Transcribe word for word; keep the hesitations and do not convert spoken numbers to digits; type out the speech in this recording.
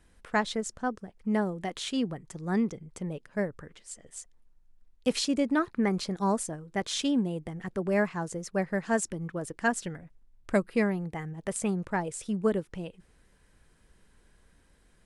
Precious public know that she went to London to make her purchases. If she did not mention also that she made them at the warehouses where her husband was a customer, procuring them at the same price he would have paid.